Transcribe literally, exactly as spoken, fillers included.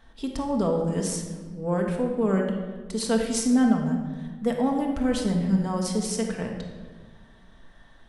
He told all this, word for word, to Sophie Semyonovna, the only person who knows his secret.